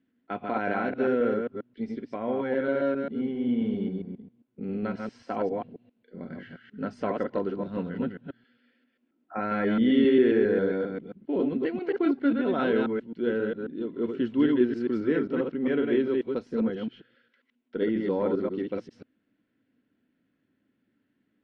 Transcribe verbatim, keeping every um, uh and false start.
a parada principal era em Nassau, eu acho. Nassau, capital das Bahamas, né? Aí, pô, não tem muita coisa pra ver lá. Eu, eu, eu fiz duas vezes esse cruzeiro, então na primeira vez eu passei umas três horas, eu fiquei passando.